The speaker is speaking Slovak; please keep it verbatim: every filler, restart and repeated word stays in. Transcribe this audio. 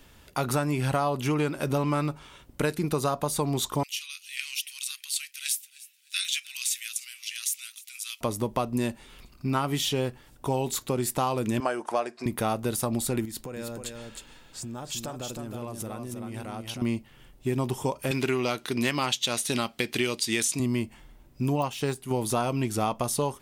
Ak za nich hral Julian Edelman, pred týmto zápasom mu skončil jeho štvorzápasový trest, takže bolo asi viac menej už jasné, ako ten zápas dopadne. Navyše Colts, ktorí stále nemajú kvalitný káder, sa museli vysporiadať s nadštandardne veľa zranenými hráčmi. Jednoducho Andrew Luck nemá šťastie na Patriots, je s nimi nula šesť vo vzájomných zápasoch